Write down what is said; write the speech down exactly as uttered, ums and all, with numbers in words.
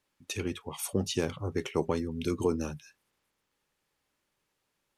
territoire frontière avec le royaume de Grenade.